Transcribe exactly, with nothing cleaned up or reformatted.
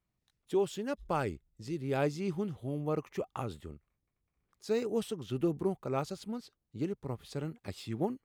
ژےٚ اوسُے نا پے ز ریاضی ہُند ہوم ورک چھ از دین؟ ژٕ ہے اوسکھ زٕ دۄہ برٛونٛہہ کلاسس منٛز ییٚلہ پروفیسرن اسہ یہ ووٚن۔